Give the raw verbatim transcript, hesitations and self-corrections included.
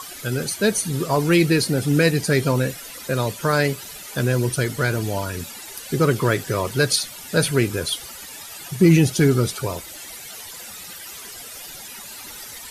And let's, let's, I'll read this and let's meditate on it. Then I'll pray, and then we'll take bread and wine. We've got a great God. Let's, let's read this. Ephesians two, verse twelve.